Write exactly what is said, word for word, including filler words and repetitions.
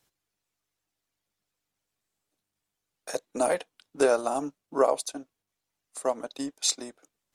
At night the alarm roused him from a deep sleep.